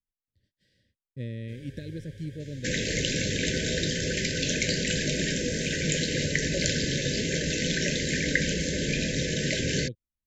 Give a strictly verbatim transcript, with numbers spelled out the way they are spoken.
Eh, y tal vez aquí fue donde